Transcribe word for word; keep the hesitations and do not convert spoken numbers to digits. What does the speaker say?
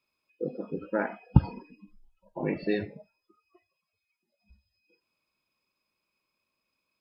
So fucking crap. Can't really see him.